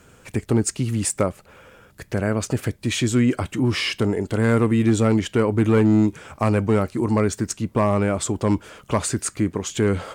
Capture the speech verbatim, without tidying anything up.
architektonických výstav, které vlastně fetišizují ať už ten interiérový design, když to je obydlení, anebo nějaký urbanistický plány a jsou tam klasicky prostě